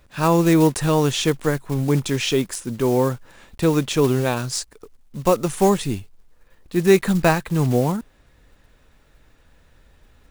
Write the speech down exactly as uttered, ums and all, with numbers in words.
How they will tell the shipwreck when winter shakes the door, till the children ask, "But the forty, did they come back no more?"